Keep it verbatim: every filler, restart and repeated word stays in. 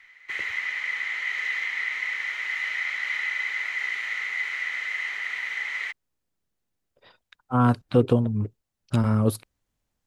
हाँ तो तुम, हाँ